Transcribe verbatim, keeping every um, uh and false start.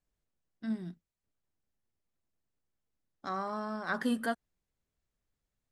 응. 아, 아, 그니까,